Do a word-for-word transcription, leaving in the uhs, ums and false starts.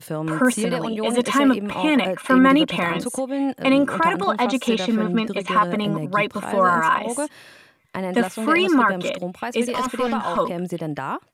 Personally, is a time of panic for many parents. An incredible education movement is happening right before our eyes. The free market is offering hope.